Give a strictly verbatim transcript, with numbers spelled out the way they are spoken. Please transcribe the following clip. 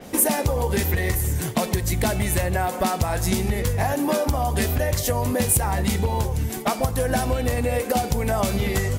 C'est mon réflexe, en te dit qu'à bizarre n'a pas badine. Un moment réflexion, mais ça li bon. Pas prendre la monnaie, les gars, pour n'en nier.